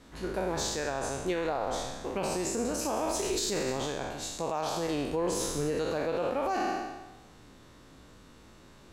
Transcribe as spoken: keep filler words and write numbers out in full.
kilkanaście razy, nie udało się. Po prostu jestem za słaba psychicznie, może jakiś poważny impuls mnie do tego doprowadzi.